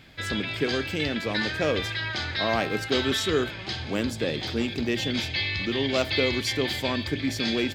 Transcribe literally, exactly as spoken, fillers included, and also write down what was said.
Some of the killer cams on the coast. All right, let's go over the surf. Wednesday, clean conditions, little leftovers, still fun. Could be some waves